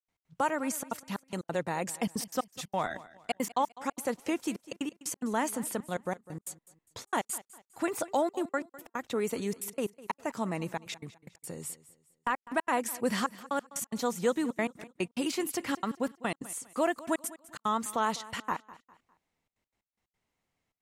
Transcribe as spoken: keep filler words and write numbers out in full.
buttery soft Italian leather bags, and so much more. And is all priced at fifty to eighty percent less than similar brands. Plus, Quince only works with factories that use safe, ethical manufacturing practices. Pack your bags with high-quality essentials you'll be wearing for vacations to come with Quince. Go to quince dot com slash pack